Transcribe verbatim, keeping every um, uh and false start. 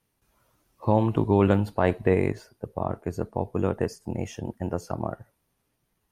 Home to Golden Spike Days, the park is a popular destination in the summer.